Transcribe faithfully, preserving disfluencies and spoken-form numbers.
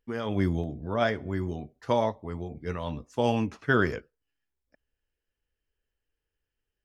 email, we will write, we will talk, we will get on the phone, period.